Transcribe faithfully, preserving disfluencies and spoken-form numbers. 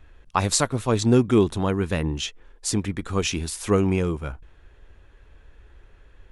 I have sacrificed no girl to my revenge, simply because she has thrown me over.